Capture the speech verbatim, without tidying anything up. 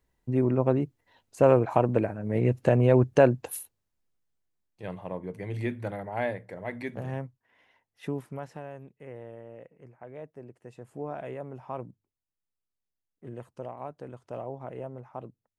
دي واللغة دي بسبب الحرب العالمية التانية والتالتة. يا نهار ابيض، جميل جدا، انا معاك انا معاك جدا. فاهم؟ شوف مثلا آه، الحاجات اللي اكتشفوها أيام الحرب، الاختراعات اللي اخترعوها أيام الحرب.